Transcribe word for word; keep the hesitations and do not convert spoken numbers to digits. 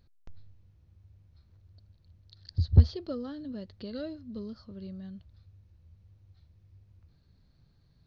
спасибо лановой от героев былых времен